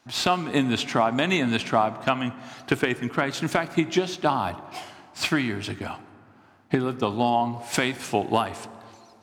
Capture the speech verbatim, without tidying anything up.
Some in this tribe, many in this tribe, coming to faith in Christ. In fact, he just died three years ago. He lived a long, faithful life.